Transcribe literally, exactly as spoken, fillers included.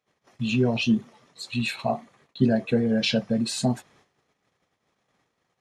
Giorgi Svifra qui l'accueille à la chapelle Saint-François.